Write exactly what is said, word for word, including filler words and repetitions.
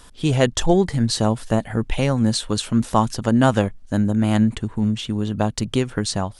He had told himself that her paleness was from thoughts of another than the man to whom she was about to give herself.